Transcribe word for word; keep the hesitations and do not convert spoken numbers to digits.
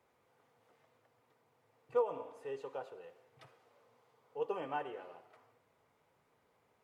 今日の聖書箇所で乙女マリアは